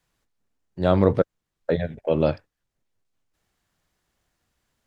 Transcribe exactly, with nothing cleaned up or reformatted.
يا عم ربنا يعينك والله.